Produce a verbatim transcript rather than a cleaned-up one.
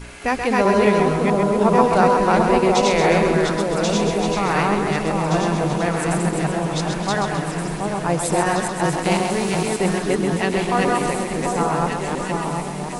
Back in the living room, huddled up on a big chair, which was fine, and one of the representatives I sat as angry and thinking and heartsick as I.